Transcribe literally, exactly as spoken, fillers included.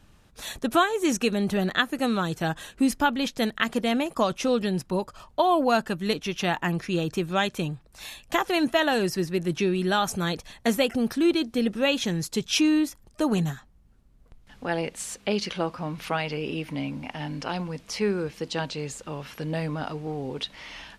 The prize is given to an African writer who's published an academic or children's book or a work of literature and creative writing. Catherine Fellows was with the jury last night as they concluded deliberations to choose the winner. Well, it's eight o'clock on Friday evening and I'm with two of the judges of the NOMA Award.